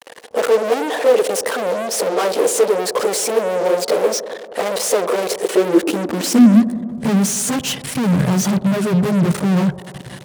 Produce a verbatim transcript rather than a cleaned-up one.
But when men heard of his coming, so mighty a city was Clusium in those days, and so great the fear of King Porsenna, there was such fear as had never been before.